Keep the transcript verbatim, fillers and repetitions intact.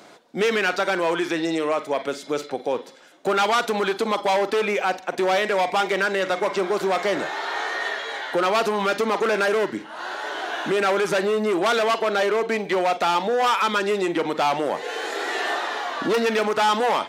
Mimi nataka niwaulize nyinyi watu wa West Pokot. Kuna watu mlituma kwa hoteli at, ati waende wapange nani atakuwa kiongozi wa Kenya? Kuna watu mmetuma kule Nairobi? Mimi nauliza nyinyi, wale wako Nairobi ndio wataamua ama nyinyi ndio mtaamua? Nyinyi ndio mtaamua.